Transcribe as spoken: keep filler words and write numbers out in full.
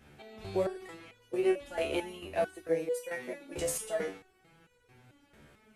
work. We didn't play any of the greatest record. We just started